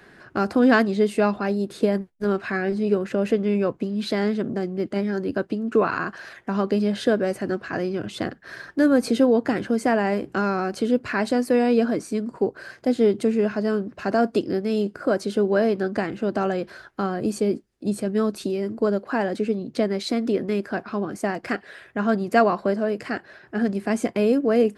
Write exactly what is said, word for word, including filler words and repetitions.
啊，通常你是需要花一天，那么爬上去，有时候甚至有冰山什么的，你得带上那个冰爪，然后跟一些设备才能爬的一种山。那么其实我感受下来啊，其实爬山虽然也很辛苦，但是就是好像爬到顶的那一刻，其实我也能感受到了呃一些以前没有体验过的快乐，就是你站在山顶的那一刻，然后往下看，然后你再往回头一看，然后你发现，哎，我也